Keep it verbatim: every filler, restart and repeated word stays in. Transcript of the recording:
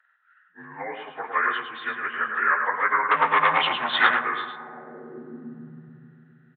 No soportaría suficiente gente, aparte creo que no tenemos suficientes.